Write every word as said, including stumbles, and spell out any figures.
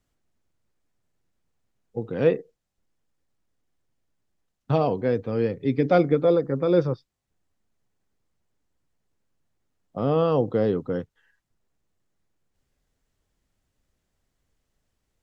Ok. Ah, ok, está bien. ¿Y qué tal? ¿Qué tal? ¿Qué tal esas? Ah, ok, ok.